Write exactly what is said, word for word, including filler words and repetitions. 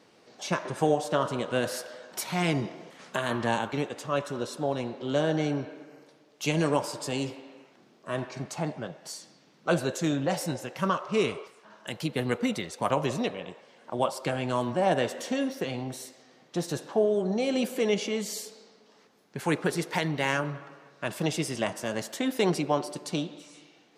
chapter four, starting at verse ten. And uh, I've given it the title this morning, Learning Generosity and Contentment. Those are the two lessons that come up here and keep getting repeated. It's quite obvious, isn't it, really? And what's going on there? There's two things, just as Paul nearly finishes, before he puts his pen down and finishes his letter, there's two things he wants to teach